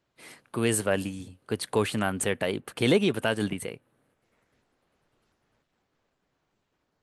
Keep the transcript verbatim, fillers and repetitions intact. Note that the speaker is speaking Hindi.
क्विज वाली, कुछ क्वेश्चन आंसर टाइप खेलेगी? बता जल्दी से।